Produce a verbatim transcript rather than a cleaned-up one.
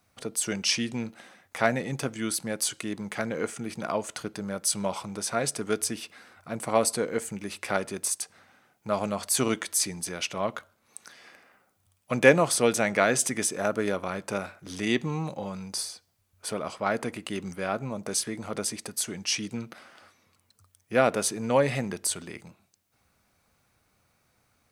dazu entschieden, keine Interviews mehr zu geben, keine öffentlichen Auftritte mehr zu machen. Das heißt, er wird sich einfach aus der Öffentlichkeit jetzt nach und nach zurückziehen, sehr stark. Und dennoch soll sein geistiges Erbe ja weiter leben und soll auch weitergegeben werden. Und deswegen hat er sich dazu entschieden, ja, das in neue Hände zu legen.